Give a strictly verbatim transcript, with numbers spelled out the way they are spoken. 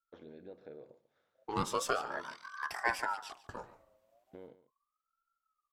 Je l'aimais bien Trevor. Oui, c'est ça, c'est très sympathique. Hmm.